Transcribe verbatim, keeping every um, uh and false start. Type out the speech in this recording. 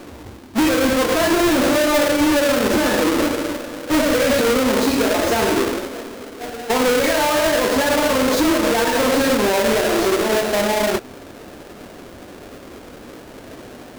Digo, lo importante de los juegos es ir avanzando. Esto es una música pasando. Cuando llega la hora de gozar la producción, ya no se movía, nosotros estamos...